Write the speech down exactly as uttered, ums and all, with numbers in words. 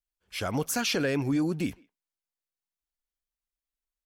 שהמוצא שלהם הוא יהודי.